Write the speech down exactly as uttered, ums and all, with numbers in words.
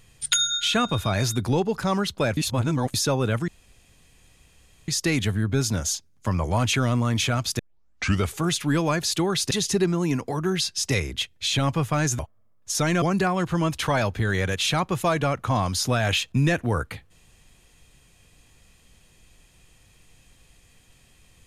Shopify is the global commerce platform where you sell at every stage of your business. From the launch your online shop stage to the first real-life store stage, just hit a million orders stage. Shopify's the sign up one dollar per month trial period at shopify.com slash network.